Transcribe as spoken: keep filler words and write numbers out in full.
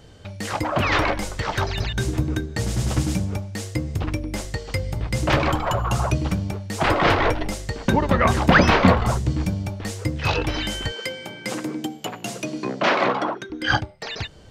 What have I got?